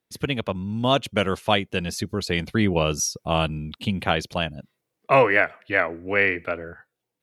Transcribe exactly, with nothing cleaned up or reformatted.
he's putting up a much better fight than his Super Saiyan three was on King Kai's planet. Oh, yeah. Yeah, way better.